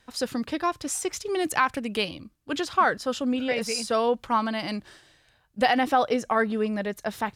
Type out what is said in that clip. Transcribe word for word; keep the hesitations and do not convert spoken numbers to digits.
So from kickoff to sixty minutes after the game, which is hard. Social media Crazy. is so prominent, and the N F L is arguing that it's affecting